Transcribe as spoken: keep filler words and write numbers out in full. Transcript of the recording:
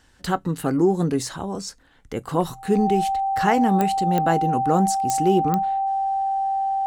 tappen verloren durchs Haus, der Koch kündigt, keiner möchte mehr bei den Oblonskis leben.